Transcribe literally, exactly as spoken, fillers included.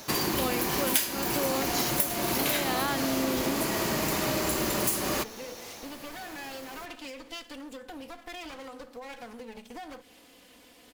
Poi qualcosa இதுக்கு எதிராக நடவடிக்கை எடுத்தே தரணும்னு சொல்லிட்டு மிகப்பெரிய லெவலில் வந்து போராட்டம் வந்து வெடிக்குது. அந்த